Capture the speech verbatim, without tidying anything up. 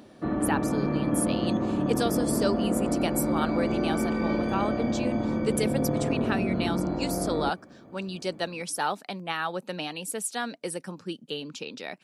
It's absolutely insane. It's also so easy to get salon-worthy nails at home with Olive and June. The difference between how your nails used to look when you did them yourself and now with the Mani system is a complete game changer.